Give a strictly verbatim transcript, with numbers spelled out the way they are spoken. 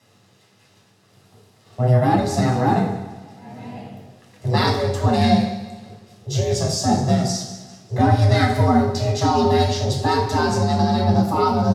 When you're ready, say I'm ready. In Matthew twenty-eight, Jesus said this, "Go ye therefore and teach all nations, baptizing them in the name of the Father,